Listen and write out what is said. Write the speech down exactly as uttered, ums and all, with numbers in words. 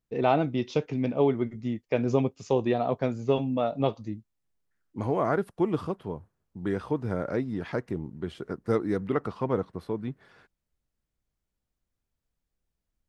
العالم بيتشكل من اول وجديد، كان نظام اقتصادي يعني او كان نظام نقدي. ما هو عارف كل خطوة بياخدها أي حاكم بش... يبدو لك خبر اقتصادي.